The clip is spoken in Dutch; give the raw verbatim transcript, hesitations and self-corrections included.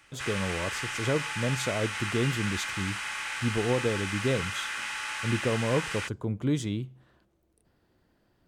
Game Awards. Het is ook mensen uit de gamesindustrie die beoordelen die games. En die komen ook tot de conclusie...